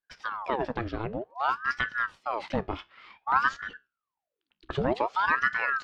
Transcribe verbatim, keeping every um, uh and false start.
Tak, także albo jesteśmy w sklepach. Słuchajcie,